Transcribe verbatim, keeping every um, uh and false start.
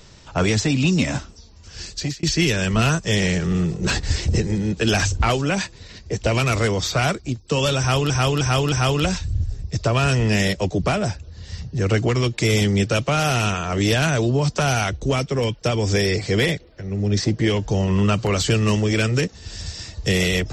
Había seis líneas. Sí, sí, sí. Además, eh, en las aulas estaban a rebosar y todas las aulas, aulas, aulas, aulas estaban eh, ocupadas. Yo recuerdo que en mi etapa había, hubo hasta cuatro octavos de G B en un municipio con una población no muy grande. Eh,